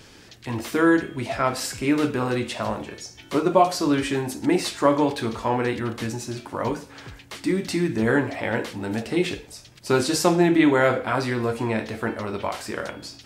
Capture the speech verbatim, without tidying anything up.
And third, we have scalability challenges. Out-of-the-box solutions may struggle to accommodate your business's growth due to their inherent limitations. So it's just something to be aware of as you're looking at different out-of-the-box C R Ms.